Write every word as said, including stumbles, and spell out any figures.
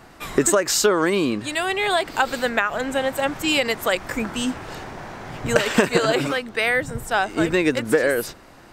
It's like serene. You know when you're like up in the mountains and it's empty and it's like creepy? You like feel like like bears and stuff. Like, you think it's, it's bears? Just,